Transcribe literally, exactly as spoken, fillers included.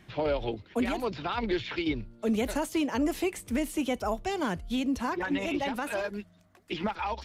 Feuerung. Und Wir jetzt, haben uns warm geschrien. Und jetzt hast du ihn angefixt. Willst du jetzt auch, Bernhard? Jeden Tag ja, in nee, irgendein hab, Wasser? Ähm, ich mache auch